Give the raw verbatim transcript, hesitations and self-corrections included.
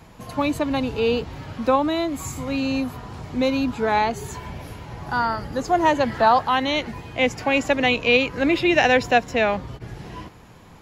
twenty-seven ninety-eight. Dolman sleeve midi dress. Um, this one has a belt on it. It's twenty-seven ninety-eight. Let me show you the other stuff too.